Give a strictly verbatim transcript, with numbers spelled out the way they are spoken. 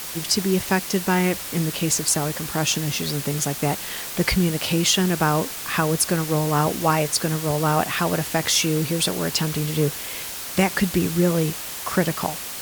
to be affected by it in the case of salary compression issues and things like that. The communication about how it's going to roll out, why it's going to roll out, how it affects you, here's what we're attempting to do. That could be really critical.